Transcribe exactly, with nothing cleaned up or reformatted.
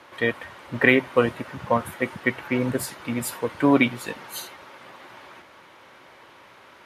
Great political conflict between the cities for two reasons.